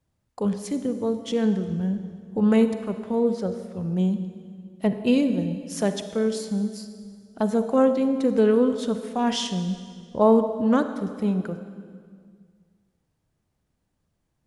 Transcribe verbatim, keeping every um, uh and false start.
considerable gentlemen who made proposals for me, and even such persons as according to the rules of fashion ought not to think of.